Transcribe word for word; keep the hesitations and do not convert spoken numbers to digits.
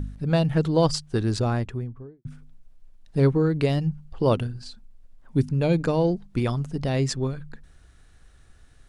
the men had lost the desire to improve. They were again plodders, with no goal beyond the day's work.